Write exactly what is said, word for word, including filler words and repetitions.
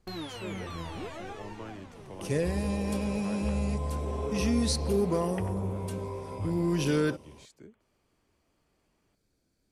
Jusqu'au banc où je... geçti.